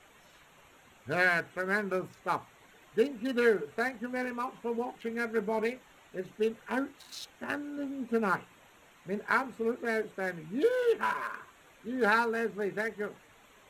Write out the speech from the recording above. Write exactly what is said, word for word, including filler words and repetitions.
Yeah, tremendous stuff. Dinky do. Thank you very much for watching, everybody. It's been outstanding tonight. Been absolutely outstanding. Yeehaw! Yeehaw, Leslie. Thank you.